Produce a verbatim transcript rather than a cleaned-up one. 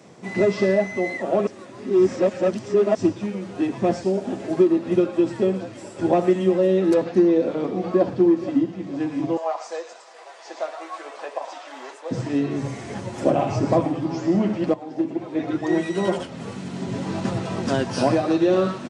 Très cher, donc et c'est une des façons pour trouver des pilotes de stunt pour améliorer leur thé euh, Umberto et Philippe. Ils vous avez R sept, c'est un truc euh, très particulier. Voilà, c'est pas beaucoup de chevaux et puis bah, on se débrouille avec les moyens du bord. Regardez bien.